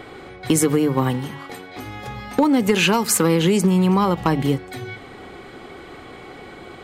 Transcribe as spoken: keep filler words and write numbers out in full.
и завоеваниях. Он одержал в своей жизни немало побед.